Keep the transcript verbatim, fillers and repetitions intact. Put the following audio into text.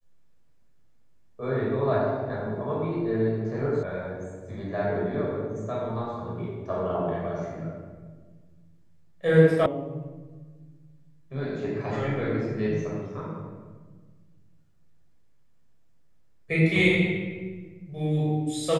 Öyle bir olay. Yani bu ama bir e, terör e, siviller ölüyor. Hindistan ondan sonra bir tavır almaya başlıyor. Değil mi? Şey, Kaşmir bölgesindeydi sanırsam. peki bu